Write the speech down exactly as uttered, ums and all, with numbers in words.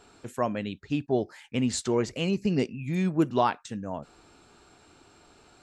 from, any people, any stories, anything that you would like to know?